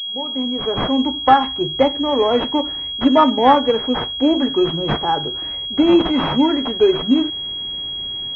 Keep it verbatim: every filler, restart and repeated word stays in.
Modernização do Parque Tecnológico de Mamógrafos Públicos no Estado. Desde julho de dois mil